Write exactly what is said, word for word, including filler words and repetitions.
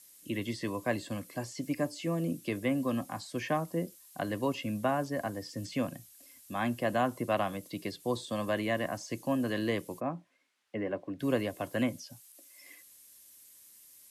I registri vocali sono classificazioni che vengono associate alle voci in base all'estensione, ma anche ad altri parametri che possono variare a seconda dell'epoca e della cultura di appartenenza.